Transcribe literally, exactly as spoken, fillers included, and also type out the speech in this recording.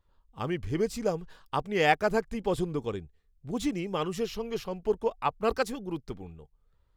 আমি ভেবেছিলাম আপনি একা থাকতেই পছন্দ করেন। বুঝিনি মানুষের সঙ্গে সম্পর্ক আপনার কাছেও গুরুত্বপূর্ণ।